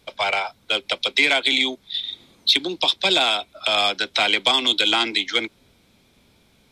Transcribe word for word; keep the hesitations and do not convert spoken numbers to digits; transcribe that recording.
لپاره دلته په دې راغلي یو چې موږ په خپله د طالبانو د لاندې ژوند